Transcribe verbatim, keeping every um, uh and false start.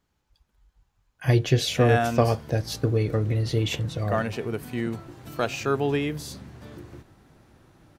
I just sort and of thought that's the way organizations are. Garnish it with a few fresh chervil leaves.